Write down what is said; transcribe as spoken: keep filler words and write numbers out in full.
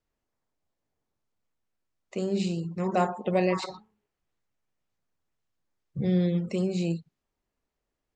Entendi. Não dá pra trabalhar de... Hum, entendi.